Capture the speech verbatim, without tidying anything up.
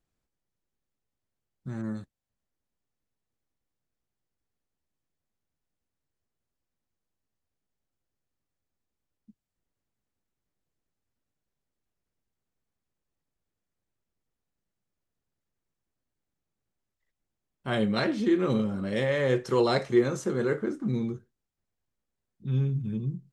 É, ah, imagino, mano. É, trollar a criança é a melhor coisa do mundo. Uhum.